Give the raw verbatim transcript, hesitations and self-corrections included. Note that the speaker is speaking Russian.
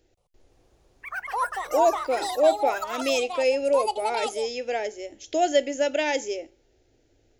Опа, опа, Америка, Европа, Азия, Евразия. Что за безобразие?